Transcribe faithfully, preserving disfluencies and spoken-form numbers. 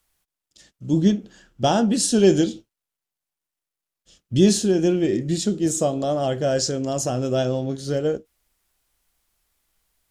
Bugün ben bir süredir bir süredir ve birçok insandan arkadaşlarımdan sen de dahil olmak üzere